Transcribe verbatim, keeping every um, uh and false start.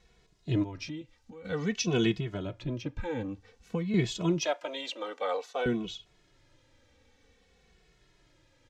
Emoji were originally developed in Japan for use on Japanese mobile phones.